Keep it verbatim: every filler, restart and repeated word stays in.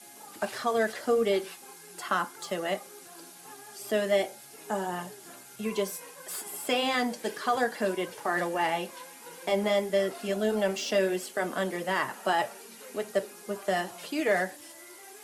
a color-coded top to it so that uh, you just sand the color-coded part away, and then the, the aluminum shows from under that. But with the with the pewter,